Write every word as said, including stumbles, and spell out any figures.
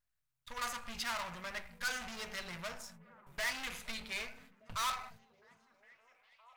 थोड़ा सा पीछे आ रहा हूं, जो मैंने कल दिए थे लेवल्स बैंक निफ्टी के, आप